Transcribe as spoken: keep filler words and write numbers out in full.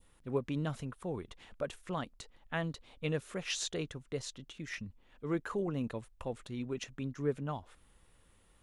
There would be nothing for it but flight, and, in a fresh state of destitution, a recalling of poverty which had been driven off.